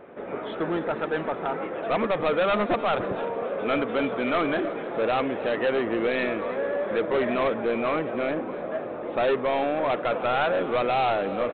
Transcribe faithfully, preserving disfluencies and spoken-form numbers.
Testemunho está sabendo passar. Vamos a fazer a nossa parte. Não depende de nós, né? Esperamos que aqueles que vêm depois de nós, não é? Saibam acatar, vá lá.